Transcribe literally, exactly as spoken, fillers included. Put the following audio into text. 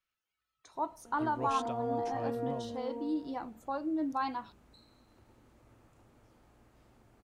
Trotz aller Warnungen eröffnet Shelby ihr am folgenden Weihnachten